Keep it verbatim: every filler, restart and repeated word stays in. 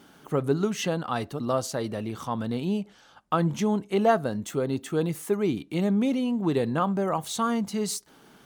Revolution Ayatollah Sayyid Ali Khamenei on June eleventh, twenty twenty-three, in a meeting with a number of scientists